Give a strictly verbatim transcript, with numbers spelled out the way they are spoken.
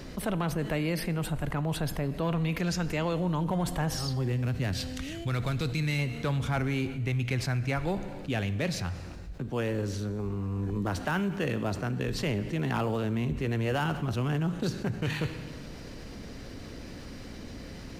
Conocer más detalles y nos acercamos a este autor. Mikel Santiago, Egunon, ¿cómo estás? Muy bien, gracias. Bueno, ¿cuánto tiene Tom Harvey de Mikel Santiago y a la inversa? Pues bastante, bastante, sí, tiene algo de mí, tiene mi edad más o menos.